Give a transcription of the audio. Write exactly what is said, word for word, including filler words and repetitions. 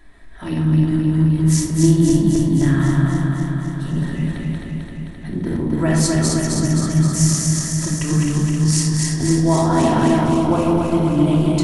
I know it's me now, and the rest of the dreams, and why I am waiting late.